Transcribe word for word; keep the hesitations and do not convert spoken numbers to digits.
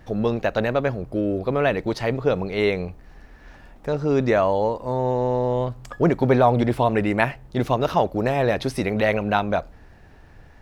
ของมึงแต่ตอนนี้มันเป็นของกูก็ไม่เป็นไรเดี๋ยวกูใช้เผื่อมึงเองก็คือเดี๋ยวเออเดี๋ยวกูไปลองยูนิฟอร์มเลยดีไหมยูนิฟอร์มต้องเข้าของกูแน่เลยชุดสีแดงๆดำๆแบบ